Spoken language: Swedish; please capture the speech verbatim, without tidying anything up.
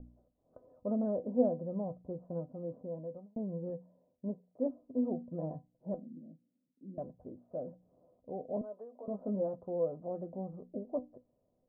Och de här högre matpriserna som vi ser nu, de hänger ju mycket ihop med högre elpriser. Och, och när du går och funderar på vad det går åt